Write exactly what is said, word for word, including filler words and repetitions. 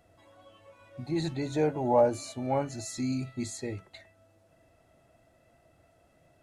"This desert was once a sea," he said.